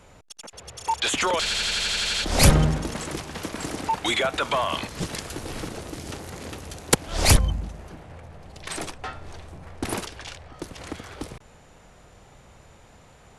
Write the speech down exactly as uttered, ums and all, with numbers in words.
Destroy. We got the bomb.